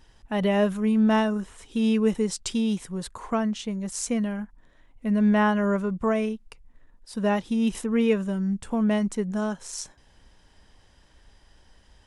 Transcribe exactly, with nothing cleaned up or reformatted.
At every mouth he with his teeth was crunching a sinner, in the manner of a brake, so that he three of them tormented thus.